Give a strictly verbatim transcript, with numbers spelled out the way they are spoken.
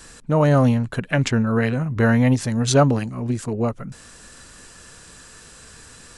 No alien could enter Nareda bearing anything resembling a lethal weapon.